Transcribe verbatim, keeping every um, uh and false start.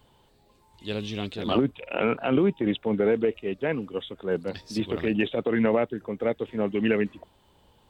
Gliela gira anche a, lui, a, a lui ti risponderebbe che è già in un grosso club, eh, visto che gli è stato rinnovato il contratto fino al duemilaventiquattro.